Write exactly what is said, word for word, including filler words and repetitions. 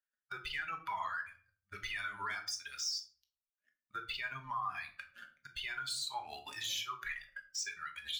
the piano bard, the piano rhapsodist, the piano mind, the piano soul is Chopin, said Rubinstein.